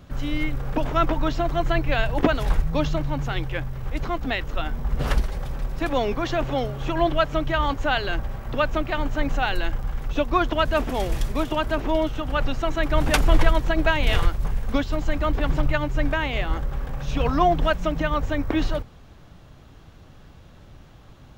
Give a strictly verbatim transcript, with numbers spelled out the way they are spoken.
Pour frein pour gauche cent trente-cinq au panneau, gauche cent trente-cinq et trente mètres. C'est bon, gauche à fond, sur long droite cent quarante salles, droite cent quarante-cinq salles, sur gauche droite à fond, gauche droite à fond, sur droite cent cinquante, ferme cent quarante-cinq barrières, gauche cent cinquante, ferme cent quarante-cinq barrières, sur long droite cent quarante-cinq plus